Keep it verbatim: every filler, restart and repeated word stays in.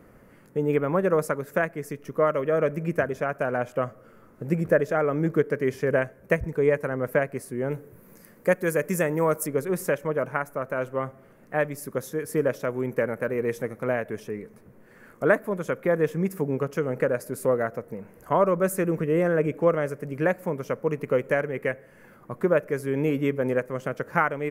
Lényegében Magyarországot felkészítsük arra, hogy arra a digitális átállásra, a digitális állam működtetésére technikai értelemben felkészüljön. kétezer-tizennyolcig az összes magyar háztartásba elvisszük a szélessávú internet elérésnek a lehetőségét. A legfontosabb kérdés, hogy mit fogunk a csövön keresztül szolgáltatni. Ha arról beszélünk, hogy a jelenlegi kormányzat egyik legfontosabb politikai terméke a következő négy évben, illetve most már csak három